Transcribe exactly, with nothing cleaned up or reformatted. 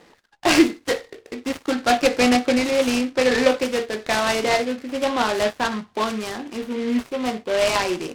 Disculpa, qué pena con el violín, pero lo que yo tocaba era algo que se llamaba la zampoña. Es un instrumento de aire.